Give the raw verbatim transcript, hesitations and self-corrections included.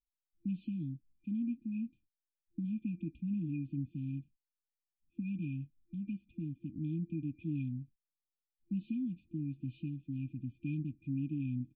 Michelle, can I be great? Life after twenty years inside. Friday, August twelfth at nine thirty p m Michelle explores the shelf life of a stand-up comedian,